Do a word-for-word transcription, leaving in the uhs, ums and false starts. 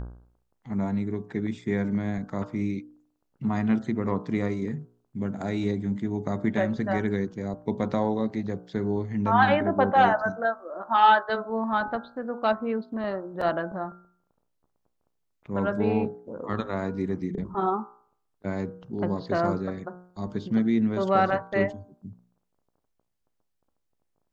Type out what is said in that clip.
Adani group के भी share में काफी माइनर सी बढ़ोतरी आई है, बट आई है क्योंकि वो काफी टाइम से अच्छा। गिर गए थे। आपको पता होगा कि जब से वो हाँ हिंडनबर्ग ये तो रिपोर्ट पता आई है थी। मतलब, हाँ जब वो, हाँ तब से तो काफी उसमें जा रहा था। तो पर अब वो अभी बढ़ रहा है धीरे धीरे। हाँ। शायद वो वापस अच्छा। आ जाए। आप इसमें द- भी इन्वेस्ट कर दोबारा सकते हो से। चाहो तो।